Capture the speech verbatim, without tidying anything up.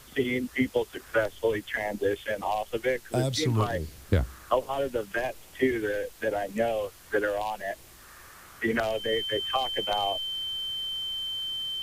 seen people successfully transition off of it. Absolutely. It like yeah. A lot of the vets, too, that, that I know that are on it, you know, they, they talk about